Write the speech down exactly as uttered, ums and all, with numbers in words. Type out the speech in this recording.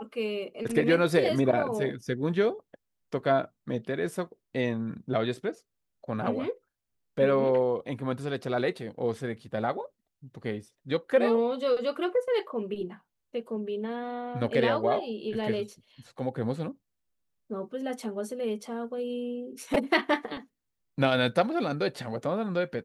porque en Es mi que yo no sé, mente es mira, se- como, según yo, toca meter eso en la olla express con ujú, agua. ujú. Pero, ¿en qué momento se le echa la leche? ¿O se le quita el agua? Porque es- yo creo, No, yo, yo creo que se le combina, se combina no el quería agua agua, y, y es la que eso es, leche. es como cremoso, ¿no? No, pues la changua se le echa agua y... No, no estamos hablando de changua, estamos hablando de